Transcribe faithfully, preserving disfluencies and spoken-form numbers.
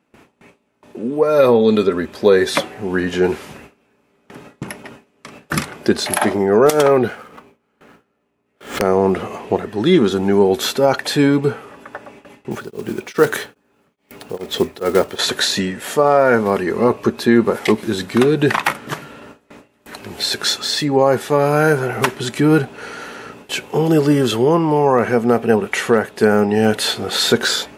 well into the replace region. Did some digging around, found what I believe is a new old stock tube. Hopefully that'll do the trick. Also dug up a six C five audio output tube, I hope is good. six C Y five, I hope is good. Which only leaves one more I have not been able to track down yet. The six